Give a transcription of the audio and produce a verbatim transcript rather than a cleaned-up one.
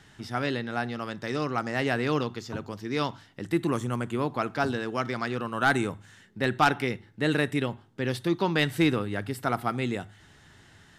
Isabel en el año noventa y dos, la medalla de oro que se le concedió, el título, si no me equivoco, alcalde de Guardia Mayor Honorario del Parque del Retiro, pero estoy convencido, y aquí está la familia,